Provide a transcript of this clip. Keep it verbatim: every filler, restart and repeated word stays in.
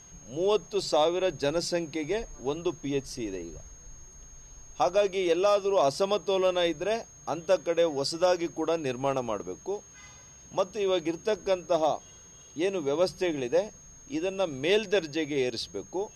ಮೂವತ್ತು ಸಾವಿರ ಜನಸಂಖ್ಯೆಗೆ ಒಂದು ಪಿ ಎಚ್ ಸಿ ಇದೆ ಈಗ. ಹಾಗಾಗಿ ಎಲ್ಲಾದರೂ ಅಸಮತೋಲನ ಇದ್ದರೆ ಅಂಥ ಕಡೆ ಹೊಸದಾಗಿ ಕೂಡ ನಿರ್ಮಾಣ ಮಾಡಬೇಕು. ಮತ್ತು ಇವಾಗಿರ್ತಕ್ಕಂತಹ ಏನು ವ್ಯವಸ್ಥೆಗಳಿದೆ ಇದನ್ನು ಮೇಲ್ದರ್ಜೆಗೆ ಏರಿಸಬೇಕು.